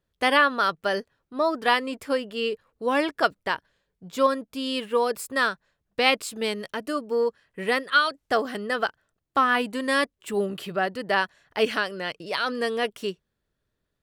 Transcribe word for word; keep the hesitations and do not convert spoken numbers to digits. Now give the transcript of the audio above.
ꯇꯔꯥꯃꯥꯄꯜ ꯃꯧꯗ꯭ꯔꯥꯅꯤꯊꯣꯢꯒꯤ ꯋꯥꯔꯜꯗ ꯀꯞꯇ Jonty ꯔꯣꯗ꯭ꯁꯅ batsman ꯑꯗꯨꯕꯨ ꯔꯟ ꯑꯥꯎꯠ ꯇꯧꯍꯟꯅꯕ ꯄꯥꯏꯗꯨꯅ ꯆꯣꯡꯈꯤꯕ ꯑꯗꯨꯗ ꯑꯩꯍꯥꯛꯅ ꯌꯥꯝꯅ ꯉꯛꯈꯤ ꯫